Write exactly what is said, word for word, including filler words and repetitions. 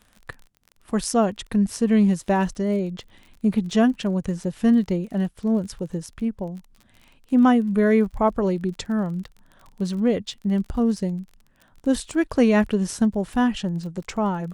For such, considering his vast age, in conjunction with his affinity and influence with his people, he might very properly be termed, was rich and imposing, though strictly after the simple fashions of the tribe.